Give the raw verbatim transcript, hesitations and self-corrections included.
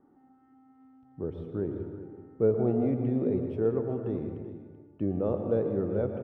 Verse three. But when you do a charitable deed, do not let your left